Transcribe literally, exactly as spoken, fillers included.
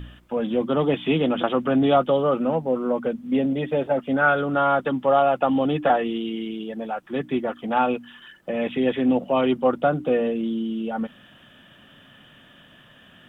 Pues yo creo que sí, que nos ha sorprendido a todos, ¿no? Por lo que bien dices, al final una temporada tan bonita y en el Athletic, al final eh, sigue siendo un jugador importante y a